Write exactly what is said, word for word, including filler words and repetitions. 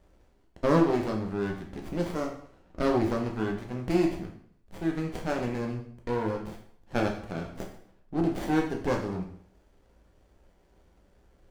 Always on the verge of dismissal, always on the verge of engagement, serving Chinamen or half-castes would have served the devil in